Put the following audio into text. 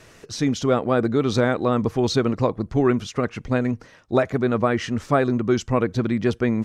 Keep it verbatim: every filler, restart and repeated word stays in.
seems to outweigh the good, as I outlined before seven o'clock, with poor infrastructure planning, lack of innovation, failing to boost productivity, just being